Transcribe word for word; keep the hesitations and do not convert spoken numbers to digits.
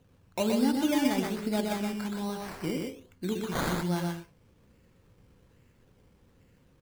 Olunaku langa ndikulaga mukama waffe Luka oluwa